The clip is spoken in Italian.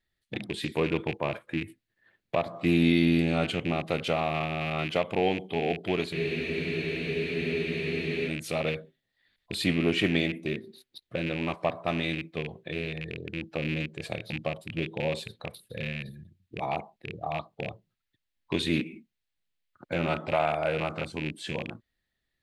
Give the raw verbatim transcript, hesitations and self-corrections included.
E così poi dopo parti parti nella giornata già già pronto, oppure se realizzare così velocemente, prendere un appartamento e eventualmente, sai, comparti due cose: caffè, latte, acqua, così è un'altra è un'altra soluzione.